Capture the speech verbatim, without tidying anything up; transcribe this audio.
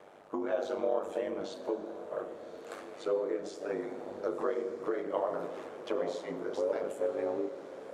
who has a more famous book. So it's the, a great, great honor to receive this. Thank you.